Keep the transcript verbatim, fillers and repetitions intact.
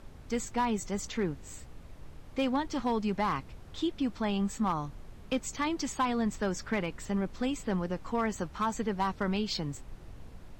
disguised as truths. They want to hold you back, keep you playing small. It's time to silence those critics and replace them with a chorus of positive affirmations.